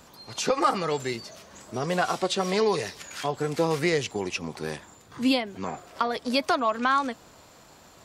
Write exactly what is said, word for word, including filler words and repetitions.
A čo mám robiť? Mamina Apača miluje. A okrem toho vieš, kvôli čomu tu je. Viem, no. Ale je to normálne?